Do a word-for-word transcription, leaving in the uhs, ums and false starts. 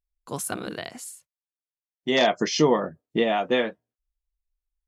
some of this. Yeah, for sure. Yeah, there.